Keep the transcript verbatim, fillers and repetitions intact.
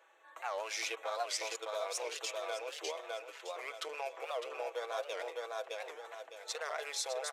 Alors jugé par l'absence de l'absence de toi, on nous tourne en vers l'avenir, vers l'avenir. C'est la révolution.